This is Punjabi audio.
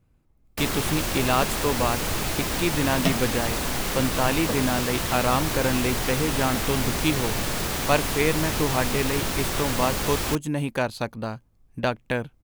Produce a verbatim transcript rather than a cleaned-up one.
ਕੀ ਤੁਸੀਂ ਇਲਾਜ ਤੋਂ ਬਾਅਦ ਇੱਕੀ ਦਿਨਾਂ ਦੀ ਬਜਾਏ ਪੰਤਾਲੀ ਦਿਨਾਂ ਲਈ ਆਰਾਮ ਕਰਨ ਲਈ ਕਹੇ ਜਾਣ ਤੋਂ ਦੁਖੀ ਹੋ, ਪਰ ਫਿਰ ਮੈਂ ਤੁਹਾਡੇ ਲਈ ਇਸ ਤੋਂ ਬਾਅਦ ਹੋਰ ਕੁੱਝ ਨਹੀਂ ਕਰ ਸਕਦਾ? ਡਾਕਟਰ